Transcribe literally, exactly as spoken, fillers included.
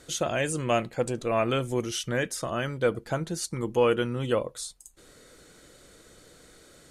Die Städtische Eisenbahnkathedrale wurde schnell zu einem der bekanntesten Gebäude New Yorks.